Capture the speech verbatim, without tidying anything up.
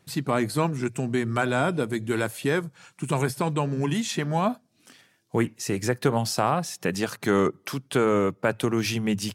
Si par exemple je tombais malade avec de la fièvre tout en restant dans mon lit chez moi ? Oui, c'est exactement ça. C'est-à-dire que toute euh, pathologie médicale